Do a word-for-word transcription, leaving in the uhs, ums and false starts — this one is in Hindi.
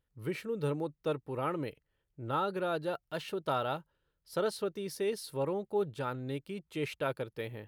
विष्णुधर्मोत्तर पुराण में नाग राजा अश्वतारा सरस्वती से स्वरों को जानने की चेष्टा करते हैं।